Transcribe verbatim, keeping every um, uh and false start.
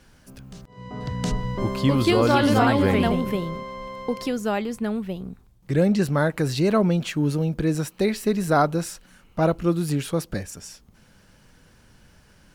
O que, o os, que olhos os olhos não veem. não veem. O que os olhos não veem. Grandes marcas geralmente usam empresas terceirizadas para produzir suas peças.